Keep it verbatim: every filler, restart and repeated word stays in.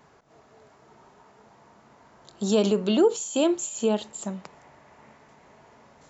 я люблю всем сердцем